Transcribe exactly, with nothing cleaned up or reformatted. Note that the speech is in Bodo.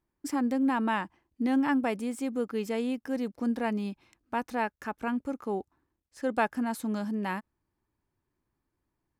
सान्दों नामा नों आंबादि जेबो गैजायै गोरिब गुन्द्रानि बाथ्रा खाफरांफोरखौ सोरबा खोनासङो होनना.